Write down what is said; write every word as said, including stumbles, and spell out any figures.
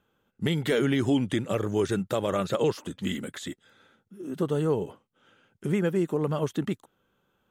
Minkä yli huntin arvoisen tavaransa ostit viimeksi? Tota joo. Viime viikolla mä ostin pikku.